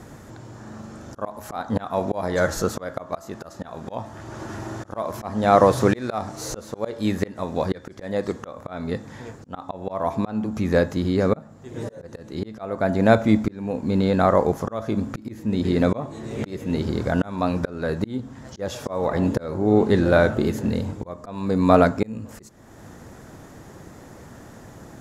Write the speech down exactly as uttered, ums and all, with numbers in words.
Ra'fahnya Allah ya sesuai kapasitasnya Allah. Ra'fahnya Rasulillah sesuai izin Allah. Ya bedanya itu dok, paham ya? Nah Allah Rahman itu bidzatihi apa? Bidzatihi. Kalau Kanjeng Nabi bil mu'minina ra'ufur rahim biiznihi apa? Biiznihi. Karena man dzalladzi yashfa'u 'indahu illa biiznihi. Wa kam mim malakin